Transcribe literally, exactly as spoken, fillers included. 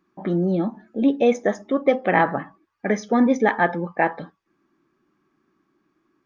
opinio, li estas tute prava, respondis la advokato.